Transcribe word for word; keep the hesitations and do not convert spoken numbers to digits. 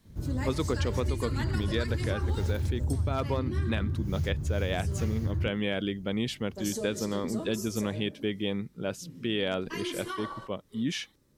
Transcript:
Azok a csapatok, akik még érdekeltek az ef á kupában, nem tudnak egyszerre játszani a Premier League-ben is, mert úgy ezen a, úgy egy azon a hétvégén lesz pé el és ef á kupa is.